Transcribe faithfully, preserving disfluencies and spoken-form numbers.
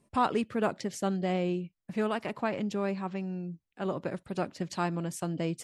partly productive Sunday. I feel like I quite enjoy having a little bit of productive time on a Sunday